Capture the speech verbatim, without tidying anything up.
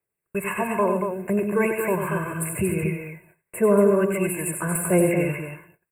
with humble and grateful hearts to you, to our Lord Jesus, our Saviour,